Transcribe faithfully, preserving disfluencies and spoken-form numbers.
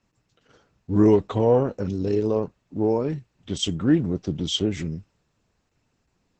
Rua Carr and Leila Roy disagreed with the decision.